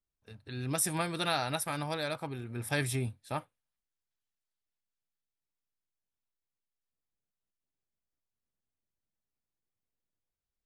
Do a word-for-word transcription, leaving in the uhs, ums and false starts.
الماسيف مايند ده انا أنا اسمع ان هو له علاقه بال فايف جي، صح؟